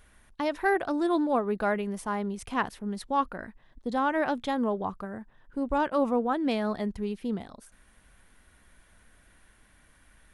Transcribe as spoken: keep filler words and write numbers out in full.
I have heard a little more regarding the Siamese cats from Miss Walker, the daughter of General Walker, who brought over one male and three females.